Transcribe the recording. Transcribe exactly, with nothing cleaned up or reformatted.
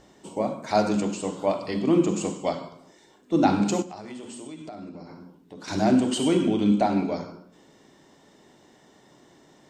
가드 족속과 에브론 족속과 또 남쪽 아위 족속의 땅과 또 가나안 족속의 모든 땅과